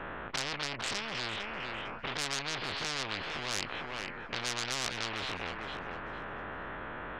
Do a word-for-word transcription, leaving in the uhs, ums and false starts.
They were necessarily slight, and they were not noticeable.